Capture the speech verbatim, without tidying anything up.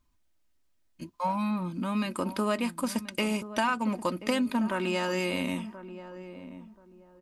No, no, me contó varias cosas. Eh, estaba como contento en realidad de,